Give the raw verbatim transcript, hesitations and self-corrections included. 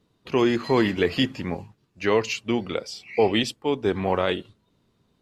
Otro hijo ilegítimo, George Douglas, obispo de Moray.